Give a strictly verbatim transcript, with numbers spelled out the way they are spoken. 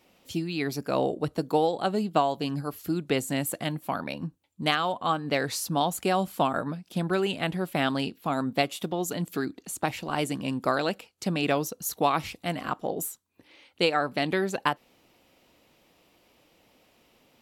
a few years ago with the goal of evolving her food business and farming. Now on their small-scale farm, Kimberly and her family farm vegetables and fruit, specializing in garlic, tomatoes, squash, and apples. They are vendors at